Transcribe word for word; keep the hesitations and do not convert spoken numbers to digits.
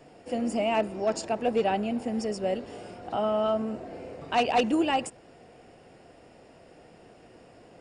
films hai. I've watched a couple of Iranian films as well. Um, I, I do like